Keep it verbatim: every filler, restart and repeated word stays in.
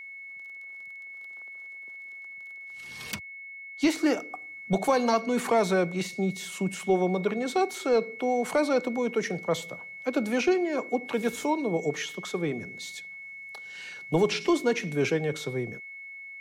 Если буквально одной фразой объяснить суть слова «модернизация», то фраза эта будет очень проста. Это движение от традиционного общества к современности. Но вот что значит движение к современности?